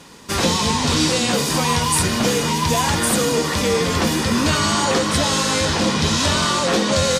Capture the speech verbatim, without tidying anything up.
Fancy, maybe that's okay. Now we're dying, now we're